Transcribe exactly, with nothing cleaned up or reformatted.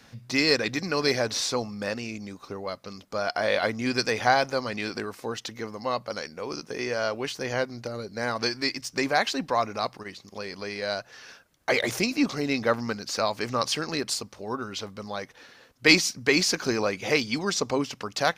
did. I didn't know they had so many nuclear weapons, but I, I knew that they had them. I knew that they were forced to give them up, and I know that they uh, wish they hadn't done it now. They, they, it's, they've actually brought it up recently. Lately. Uh, I, I think the Ukrainian government itself, if not certainly its supporters, have been like, base, basically like, hey, you were supposed to protect